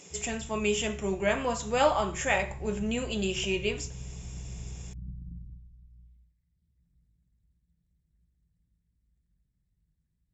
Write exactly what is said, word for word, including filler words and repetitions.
transformation program was well on track with new initiatives